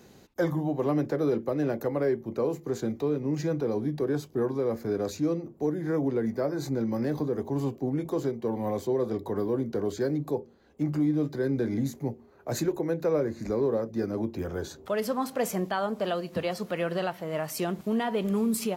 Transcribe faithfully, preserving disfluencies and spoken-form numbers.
El grupo parlamentario del P A N en la Cámara de Diputados presentó denuncia ante la Auditoría Superior de la Federación por irregularidades en el manejo de recursos públicos en torno a las obras del corredor interoceánico, incluido el tren del Istmo. Así lo comenta la legisladora Diana Gutiérrez. Por eso hemos presentado ante la Auditoría Superior de la Federación una denuncia